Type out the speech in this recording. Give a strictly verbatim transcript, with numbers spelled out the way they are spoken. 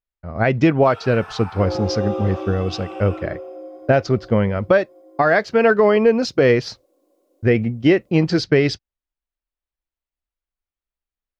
I did watch that episode twice, and the second way through, I was like, okay, that's what's going on. But our X-Men are going into space. They get into space